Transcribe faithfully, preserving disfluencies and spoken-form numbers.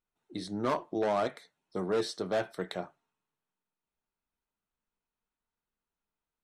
is not like the rest of Africa.